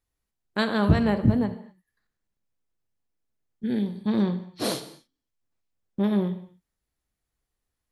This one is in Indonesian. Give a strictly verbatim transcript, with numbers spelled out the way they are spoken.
Heeh, benar, benar. Mm, mm, mm,